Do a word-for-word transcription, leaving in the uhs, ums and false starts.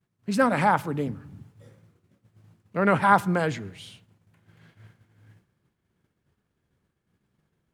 He's not a half redeemer. There are no half measures.